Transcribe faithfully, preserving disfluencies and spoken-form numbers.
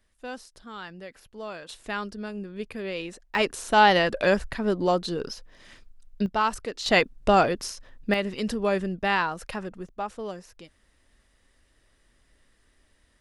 First time the explorers found among the Vickery's eight-sided earth-covered lodges and basket-shaped boats made of interwoven boughs covered with buffalo skin.